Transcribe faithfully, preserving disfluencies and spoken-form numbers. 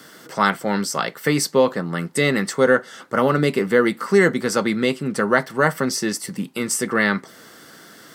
platforms like Facebook and LinkedIn and Twitter, but I want to make it very clear because I'll be making direct references to the Instagram